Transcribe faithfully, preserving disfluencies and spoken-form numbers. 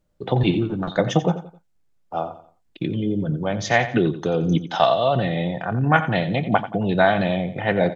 thông hiểu về mặt cảm xúc á. Ờ, kiểu như mình quan sát được ờ, nhịp thở nè, ánh mắt nè, nét mặt của người ta nè, hay là